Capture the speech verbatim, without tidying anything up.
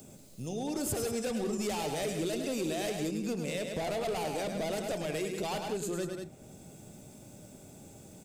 நூறு சதவீதம் உறுதியாக இலங்கையில எங்குமே பரவலாக பலத்த மழை, காற்று சுழற்சி